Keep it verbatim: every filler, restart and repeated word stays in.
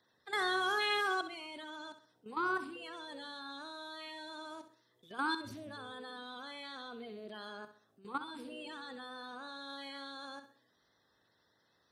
आया मेरा माहियाना आया, रांझना आया मेरा माहियाना आया।